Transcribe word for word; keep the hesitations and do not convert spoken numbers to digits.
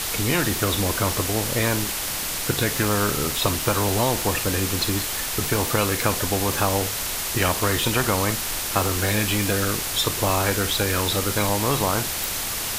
community feels more comfortable, and particular some federal law enforcement agencies would feel fairly comfortable with how the operations are going, how they're managing their supply, their sales, everything along those lines.